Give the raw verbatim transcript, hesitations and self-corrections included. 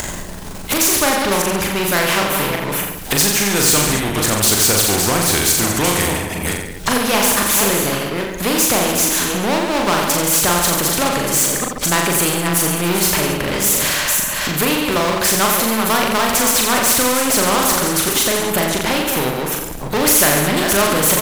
This is where blogging can be very helpful. Is it true that some people become successful writers through blogging? Oh yes, absolutely. These days, more and more writers start off as bloggers, magazines and newspapers, read blogs and often invite writers to write stories or articles which they will then be paid for. Also, many bloggers have